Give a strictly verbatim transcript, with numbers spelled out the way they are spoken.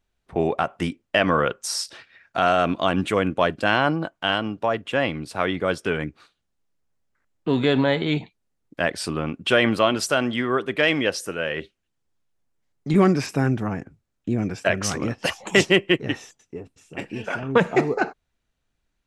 Paul at the Emirates. Um, I'm joined by Dan and by James. How are you guys doing? All good, matey. Excellent. James, I understand you were at the game yesterday. You understand, right? You understand, Excellent. right? Yes, yes, yes. yes I, was, I,